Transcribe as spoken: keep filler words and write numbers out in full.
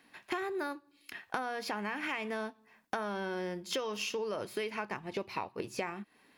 他呢，呃，小男孩呢，呃，就输了，所以他赶快就跑回家。